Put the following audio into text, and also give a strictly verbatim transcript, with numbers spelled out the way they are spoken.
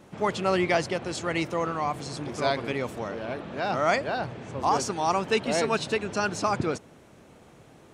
Fortunately, you guys get this ready, throw it in our offices, and we'll exactly. throw up a video for it. Yeah. yeah. All right? Yeah. Awesome, good. Otto. Thank you Thanks. so much for taking the time to talk to us.